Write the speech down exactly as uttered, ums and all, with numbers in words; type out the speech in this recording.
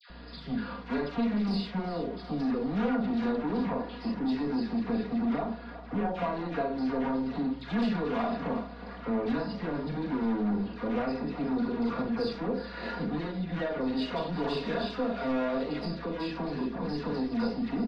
La commission qui est mieux déjà d'autres, qui est obligée de se faire là, pour en parler, nous avons invité deux géographes. Euh, merci à vous d'avoir accepté notre invitation. Mélanie Villard est chargée de recherche euh, et c'est une commission de professeur d'université.